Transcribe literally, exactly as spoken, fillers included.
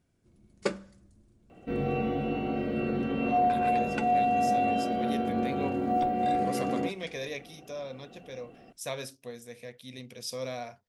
Oye, te tengo, o sea, por mí me quedaría aquí toda la noche, pero sabes, pues dejé aquí la impresora